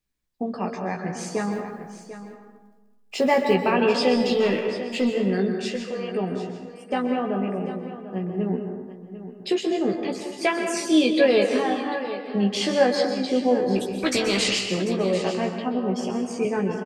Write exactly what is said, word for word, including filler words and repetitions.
烘烤出来很香，吃在嘴巴里，甚至甚至能吃出那种香料的那种，嗯，那种就是那种它香气，对，它它你吃的吃进去后，你不仅仅是食物的味道，它它那种香气让你